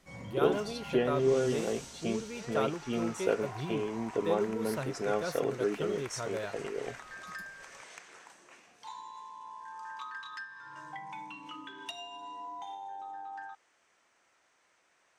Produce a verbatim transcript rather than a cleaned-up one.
ग्यारहवीं It's शताब्दी January में nineteenth, पूर्वी चालुक्यों के अधीन nineteen seventeen. The Telugu monument is साहित्य now का celebrating संरक्षण its देखा गया। centennial.